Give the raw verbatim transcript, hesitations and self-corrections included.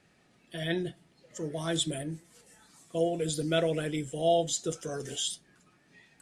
And, for wise men, gold is the metal that evolves the furthest.